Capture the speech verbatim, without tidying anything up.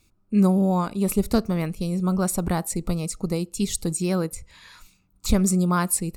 Но если в тот момент я не смогла собраться и понять, куда идти, что делать, чем заниматься и